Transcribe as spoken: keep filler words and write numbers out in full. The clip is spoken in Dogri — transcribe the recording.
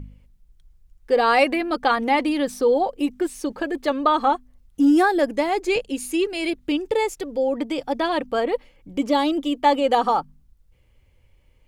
कराए दे मकानै दी रसोऽ इक सुखद चंभा हा, इ'यां लगदा ऐ जे इस्सी मेरे पिंटरैस्ट बोर्ड दे अधार पर डिजाइन कीता गेदा हा!